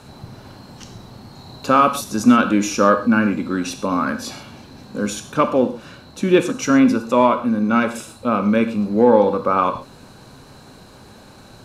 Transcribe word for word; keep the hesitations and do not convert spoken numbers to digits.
Tops does not do sharp ninety degree spines. There's a couple, two different trains of thought in the knife uh, making world about